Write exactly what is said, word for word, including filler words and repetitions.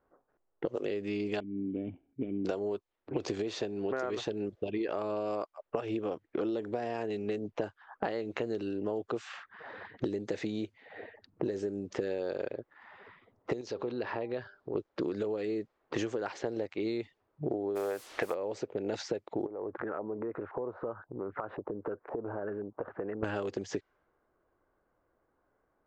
الأغنية دي جامدة، جامدة موت. موتيفيشن اشمعنى؟ موتيفيشن بطريقة رهيبة. بيقول لك بقى يعني إن أنت أيا كان الموقف اللي أنت فيه لازم ت... تنسى كل حاجة وت- واللي هو إيه، تشوف الأحسن لك إيه، وتبقى واثق من نفسك. ولو تجي- أما تجيلك الفرصة ما ينفعش إن أنت تسيبها، لازم تغتنمها وتمسك